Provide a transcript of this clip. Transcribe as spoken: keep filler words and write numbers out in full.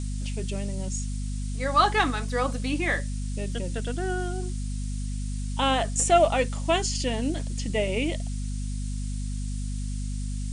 Thanks for joining us. You're welcome. I'm thrilled to be here. Good, good. Da, da, da, da. Uh, so our question today